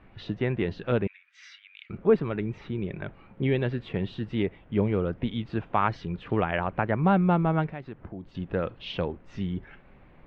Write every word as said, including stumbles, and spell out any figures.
时间点是二零零七年。为什么零七年呢？因为那是全世界拥有了第一支发行出来，然后大家慢慢慢慢开始普及的手机。